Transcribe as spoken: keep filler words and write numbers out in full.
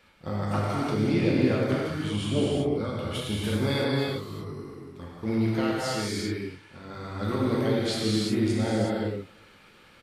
открытом мире, они открыты, безусловно, да, то есть интернет, там, коммуникации, огромное количество людей знают